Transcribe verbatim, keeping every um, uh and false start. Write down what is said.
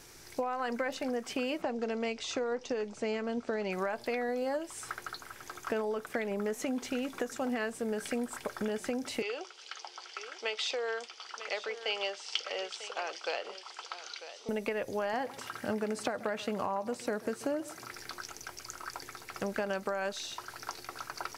While I'm brushing the teeth, I'm going to make sure to examine for any rough areas. I'm going to look for any missing teeth. This one has a missing missing tooth. Make sure everything is, is uh, good. I'm going to get it wet. I'm going to start brushing all the surfaces. I'm going to brush